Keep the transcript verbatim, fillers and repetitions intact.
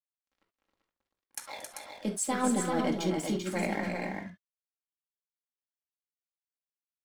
It sounded like a gypsy prayer.